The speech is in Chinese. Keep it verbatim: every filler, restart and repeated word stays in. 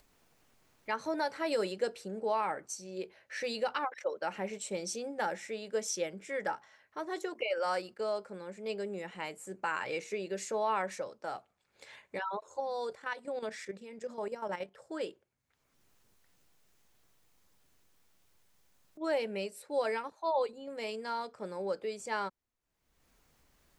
然后呢，它有一个苹果耳机，是一个二手的还是全新的，是一个闲置的。然后他就给了一个可能是那个女孩子吧，也是一个收二手的。然后他用了十天之后要来退。对，没错。然后因为呢，可能我对象